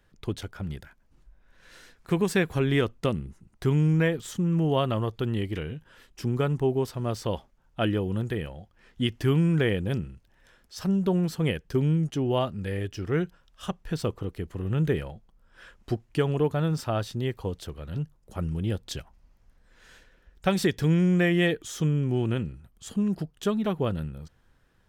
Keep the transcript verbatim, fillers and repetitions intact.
도착합니다. 그곳의 관리였던 등내 순무와 나눴던 얘기를 중간 보고 삼아서 알려오는데요. 이 등내는 산동성의 등주와 내주를 합해서 그렇게 부르는데요. 북경으로 가는 사신이 거쳐가는 관문이었죠. 당시 등내의 순무는 손국정이라고 하는